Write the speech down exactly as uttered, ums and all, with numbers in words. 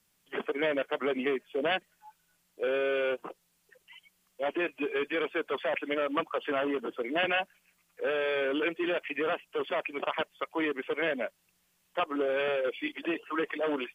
استغنينا قبل نهاية السنة. إعداد دراسات توسعة المنطقة الصناعية بفرنانة، الانطلاق في دراسة توسعة المساحات السقوية بفرنانة قبل في بداية الفلاك الأول